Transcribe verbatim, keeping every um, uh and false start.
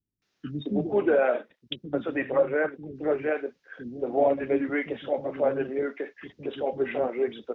beaucoup de, ça, des projets, beaucoup de projets de, de voir, d'évaluer qu'est-ce qu'on peut faire de mieux, qu'est-ce qu'on peut changer, et cetera.